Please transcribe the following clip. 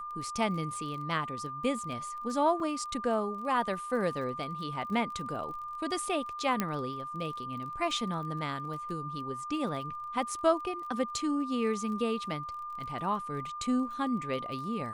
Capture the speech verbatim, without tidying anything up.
whose tendency in matters of business was always to go rather further than he had meant to go, for the sake generally of making an impression on the man with whom he was dealing, had spoken of a two years' engagement, and had offered two hundred a year.